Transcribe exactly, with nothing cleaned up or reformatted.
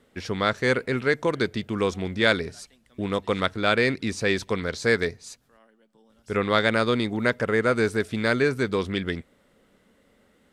Schumacher el récord de títulos mundiales, uno con McLaren y seis con Mercedes. Pero no ha ganado ninguna carrera desde finales de dos mil veinte.